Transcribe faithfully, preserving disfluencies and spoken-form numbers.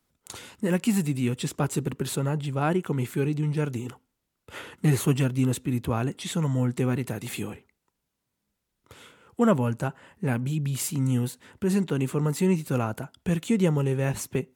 Nella Chiesa di Dio c'è spazio per personaggi vari come i fiori di un giardino. Nel suo giardino spirituale ci sono molte varietà di fiori. Una volta la B B C News presentò un'informazione titolata "Perché odiamo le vespe